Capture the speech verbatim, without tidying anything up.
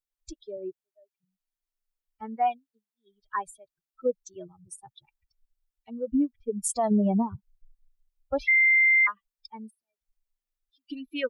particularly provoking. And then, indeed, I said a good deal on the subject, and rebuked him sternly enough. But he laughed and said, "You can feel